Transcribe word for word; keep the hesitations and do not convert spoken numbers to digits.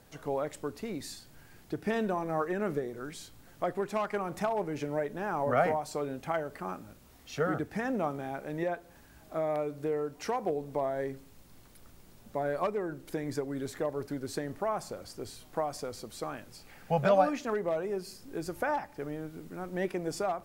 expertise depend on our innovators. Like we're talking on television right now right. across an entire continent. Sure. We depend on that, and yet uh, they're troubled by by other things that we discover through the same process, this process of science. Well, Bill, evolution, everybody, is, is a fact. I mean, we're not making this up.